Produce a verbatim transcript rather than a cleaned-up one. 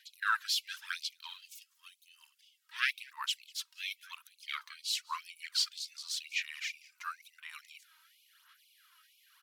Erica Smith has an oath, like, you know, Hank endorsed me to play political caucus for the U S Citizens Association during the Committee on the